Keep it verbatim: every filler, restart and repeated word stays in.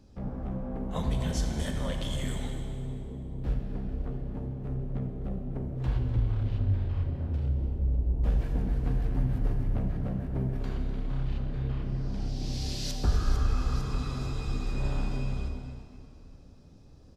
All because of men like you.